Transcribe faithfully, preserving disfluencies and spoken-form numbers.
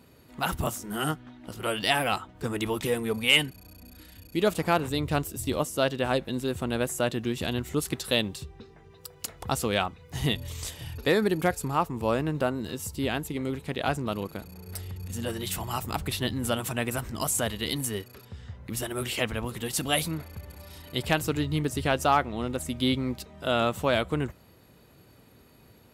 Wachposten, hä? Das bedeutet Ärger. Können wir die Brücke irgendwie umgehen? Wie du auf der Karte sehen kannst, ist die Ostseite der Halbinsel von der Westseite durch einen Fluss getrennt. Achso, ja. Wenn wir mit dem Truck zum Hafen wollen, dann ist die einzige Möglichkeit die Eisenbahnbrücke. Wir sind also nicht vom Hafen abgeschnitten, sondern von der gesamten Ostseite der Insel. Gibt es eine Möglichkeit, mit der Brücke durchzubrechen? Ich kann es natürlich nicht mit Sicherheit sagen, ohne dass die Gegend äh, vorher erkundet